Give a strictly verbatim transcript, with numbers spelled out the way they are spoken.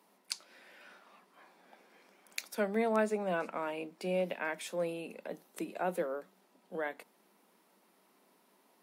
So I'm realizing that I did actually, uh, the other rec